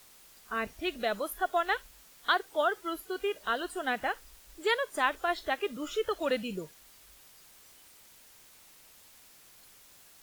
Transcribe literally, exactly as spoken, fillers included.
আর্থিক ব্যবস্থাপনা আর কর প্রস্তুতির আলোচনাটা যেন চারপাশটাকে দূষিত করে দিল।